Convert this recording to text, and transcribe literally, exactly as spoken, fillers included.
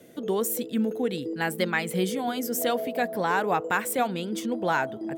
Doce e Mucuri. Nas demais regiões, o céu fica claro a parcialmente nublado.